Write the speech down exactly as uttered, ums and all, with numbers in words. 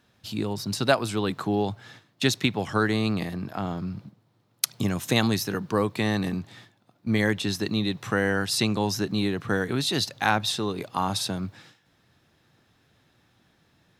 heals. And so that was really cool. Just people hurting and, um, you know, families that are broken and marriages that needed prayer, singles that needed a prayer. It was just absolutely awesome.